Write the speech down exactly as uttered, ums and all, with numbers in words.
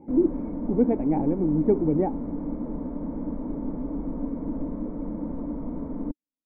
กูไม่เคยแต่งงานแล้วมึงเชื่อกูไหมเนี่ย